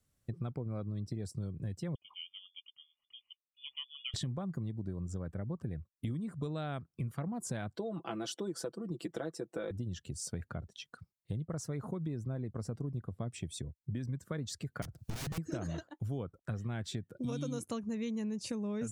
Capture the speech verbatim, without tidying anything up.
Это напомнило одну интересную тему. Большим банком, не буду его называть, работали. И у них была информация о том, а на что их сотрудники тратят денежки со своих карточек. И они про свои хобби знали, про сотрудников вообще все. Без метафорических карт. Без данных. Вот, значит... Вот и... оно, столкновение началось.